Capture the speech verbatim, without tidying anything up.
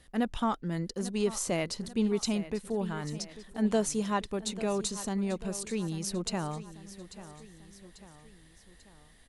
An apartment, as we have said, had been retained beforehand, and thus he had but to go to Signor Pastrini's hotel.